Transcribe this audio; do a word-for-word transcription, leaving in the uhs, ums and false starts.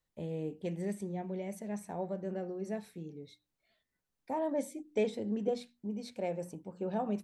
É, que ele diz assim: a mulher será salva dando à luz a filhos. Caramba, esse texto ele me, des- me descreve assim, porque eu realmente